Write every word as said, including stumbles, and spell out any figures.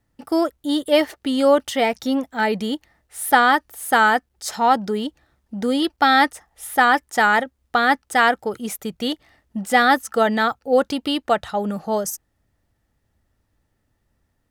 तपाईँँको EPFO tracking ID सात सात छ दुई दुई पाँच सात चार पाँच चारको स्थिति जाँच गर्न ओटिपी पठाउनुहोस्।